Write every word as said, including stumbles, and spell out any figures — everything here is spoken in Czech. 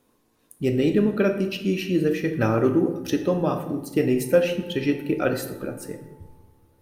Je nejdemokratičtější ze všech národů a přitom má v úctě nejstarší přežitky aristokracie.